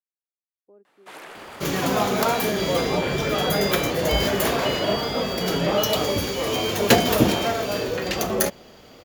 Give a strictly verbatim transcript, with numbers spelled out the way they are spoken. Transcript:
Porque...